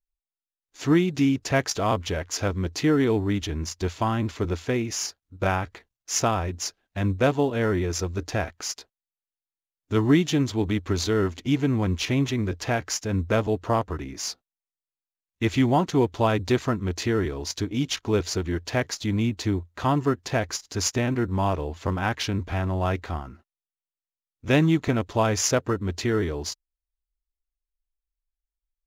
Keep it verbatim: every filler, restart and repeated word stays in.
three D text objects have material regions defined for the face, back, sides, and bevel areas of the text. The regions will be preserved even when changing the text and bevel properties. If you want to apply different materials to each glyphs of your text, you need to convert text to standard model from Action Panel icon. Then you can apply separate materials.